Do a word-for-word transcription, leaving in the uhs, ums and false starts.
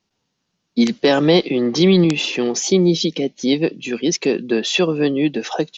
Il permet une diminution significative du risque de survenue de fracture.